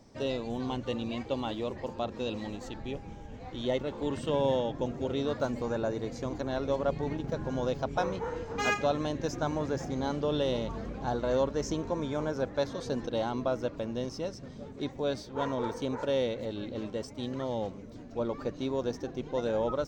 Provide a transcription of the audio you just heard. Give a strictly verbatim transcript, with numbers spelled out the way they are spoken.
Un mantenimiento mayor por parte del municipio y hay recurso concurrido tanto de la Dirección General de Obra Pública como de Japami. Actualmente estamos destinándole alrededor de cinco millones de pesos entre ambas dependencias y pues bueno, siempre el, el destino o el objetivo de este tipo de obras